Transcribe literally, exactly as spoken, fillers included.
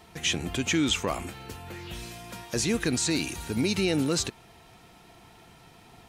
to choose from. As you can see, the median listing